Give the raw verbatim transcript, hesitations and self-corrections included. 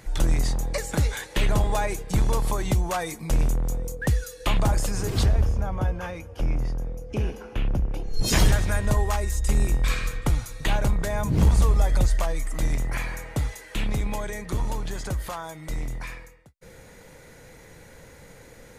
Please, they gon' wipe you before you wipe me. Unboxes of checks, not my Nikes. Yeah. That's not no iced tea. Got them bamboozled like I'm Spike Lee. You need more than Google just to find me.